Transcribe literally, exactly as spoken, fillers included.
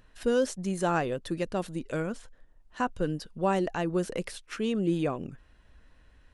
first desire to get off the earth happened while I was extremely young.